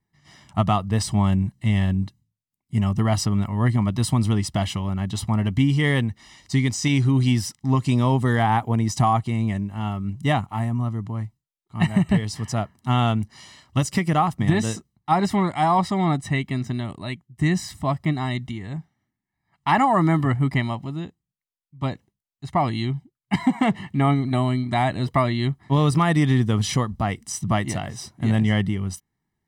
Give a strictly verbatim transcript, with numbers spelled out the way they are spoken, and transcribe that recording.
about this one and, you know, the rest of them that we're working on, but this one's really special. And I just wanted to be here. And so you can see who he's looking over at when he's talking. And um, yeah, I am Loverboy. Conrad Pierce, what's up? Um, let's kick it off, man. This, the, I just want I also want to take into note, like, this fucking idea. I don't remember who came up with it, but it's probably you. knowing knowing that, it was probably you. Well, it was my idea to do the short bites, the bite yes. size. And yes. then your idea was